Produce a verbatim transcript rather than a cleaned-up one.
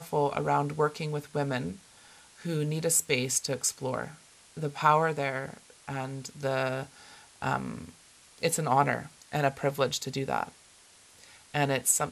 around working with women who need a space to explore. The power there, and the um, it's an honor and a privilege to do that. And it's some,